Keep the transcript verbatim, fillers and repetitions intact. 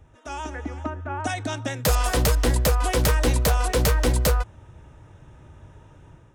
Estoy contento, muy calento.